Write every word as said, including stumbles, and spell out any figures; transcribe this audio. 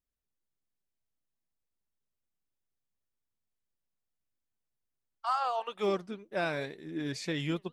Aa, onu gördüm yani, e, şey YouTube